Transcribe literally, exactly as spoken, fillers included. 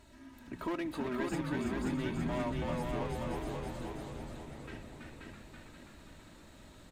According to the recipes, we need mild moisture.